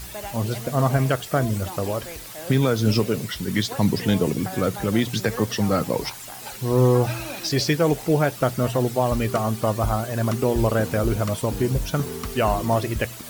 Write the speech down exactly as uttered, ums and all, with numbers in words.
On se sitten Anaheim Ducks tai Minnesota Wild. Millaisen sopimuksen tekisit Hampus Lindholmille tällä hetkellä? viisi pilkku kaksi on tää kausi. Uh, siis siitä on ollut puhetta, että ne olisi ollut valmiita antaa vähän enemmän dollareita ja lyhyemmän sopimuksen. Ja mä olisin itse